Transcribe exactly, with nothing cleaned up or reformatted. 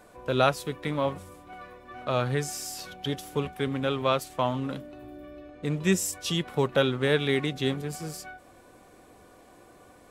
The last victim of uh, his dreadful criminal was found in this cheap hotel where Lady James is